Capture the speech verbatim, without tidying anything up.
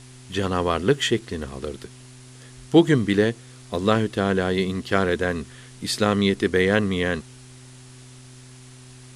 canavarlık şeklini alırdı. Bugün bile Allahü Teala'yı inkar eden, İslamiyeti beğenmeyen